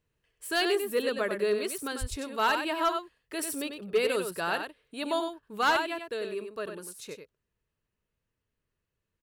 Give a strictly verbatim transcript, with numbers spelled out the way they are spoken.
سٲنِس ضلعہٕ بڈگٲمِس منٛز چھِ واریاہو قٕسمٕکۍ بے روزگار یِمو واریاہ تعلیٖم پٔرمٕژ چھِ۔